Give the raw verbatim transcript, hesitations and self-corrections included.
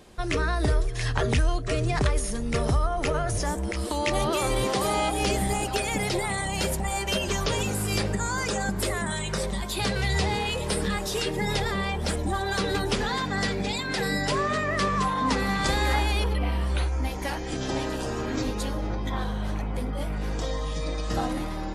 My love, I look in your eyes and the whole world's up. Oh.